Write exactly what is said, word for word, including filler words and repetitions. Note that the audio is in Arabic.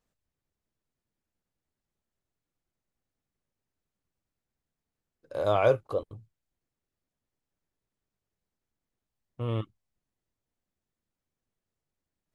آه، عرقا. مم.